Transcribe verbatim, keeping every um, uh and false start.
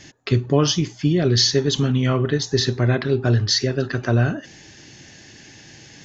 que posi fi a les seves maniobres de separar el valencià del català.